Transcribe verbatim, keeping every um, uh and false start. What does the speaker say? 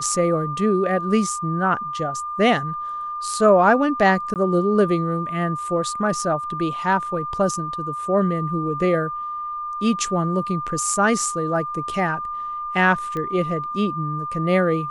say or do, at least not just then. So I went back to the little living room and forced myself to be halfway pleasant to the four men who were there, each one looking precisely like the cat after it had eaten the canary.